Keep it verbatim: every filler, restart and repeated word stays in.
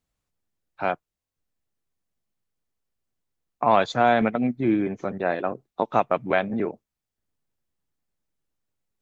ครับอ๋อใช่มันต้องยืนส่วนใหญ่แล้วเขาขับแบบแว้นอยู่